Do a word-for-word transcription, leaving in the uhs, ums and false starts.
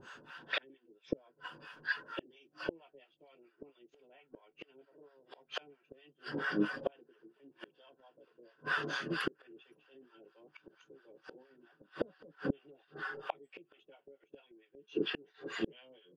came out of the truck, and he pulled up outside in one of these little ag bikes, you know, with a little like so much engine, and he played a bit of attention to himself. I've got about fifteen, sixteen motorbikes, and I've still got four in that. I could kick this stuff whoever's selling me, bitch. You know,